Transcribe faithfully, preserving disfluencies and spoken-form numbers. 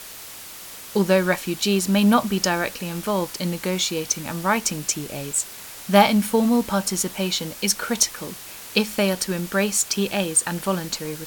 Although refugees may not be directly involved in negotiating and writing T As, their informal participation is critical if they are to embrace T As and voluntary